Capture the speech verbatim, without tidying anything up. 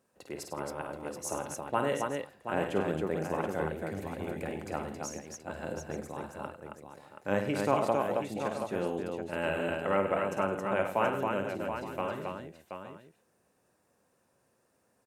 to be aspiring to be on the planet, planet, uh, juggling things like very competing game talents, uh, things like that. Uh, he started off watching Chesterfield uh, around about the time of the final in nineteen ninety-five.